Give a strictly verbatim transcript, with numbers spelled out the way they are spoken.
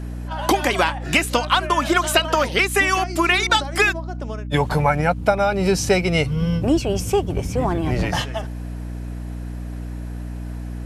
今回はゲスト安藤裕樹さんと平成をプレイバック。よく間に合ったな、にじゅっせいきに。にじゅういっせいきですよ、間に合った。